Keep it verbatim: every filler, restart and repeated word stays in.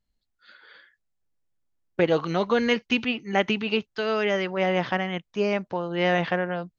Pero no con el típi- la típica historia de voy a viajar en el tiempo, voy a viajar a